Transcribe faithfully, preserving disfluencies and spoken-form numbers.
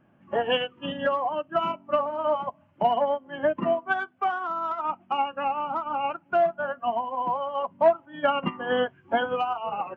E Dio ya prometo de pagarte de no olvidarte en la